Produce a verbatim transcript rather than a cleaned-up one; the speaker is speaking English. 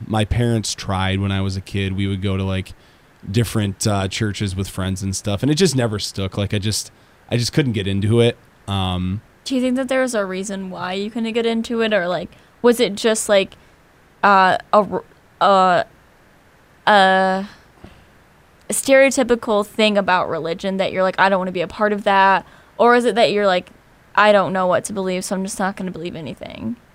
my parents tried when I was a kid. We would go to like different uh, churches with friends and stuff, and it just never stuck. Like I just, I just couldn't get into it. Um, Do you think that there was a reason why you couldn't get into it, or like was it just like uh, a a a stereotypical thing about religion that you're like, I don't want to be a part of that, or is it that you're like, I don't know what to believe, so I'm just not going to believe anything?